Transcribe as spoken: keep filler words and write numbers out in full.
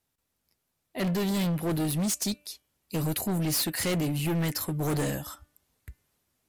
Elle devient une brodeuse mystique et retrouve les secrets des vieux maîtres brodeurs.